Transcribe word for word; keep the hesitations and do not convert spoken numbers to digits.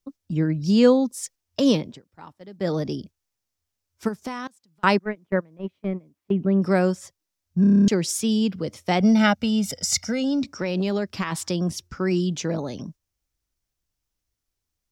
your yields, and your profitability. For fast, vibrant germination and seedling growth, mix your seed with Fed and Happy's screened granular castings pre-drilling.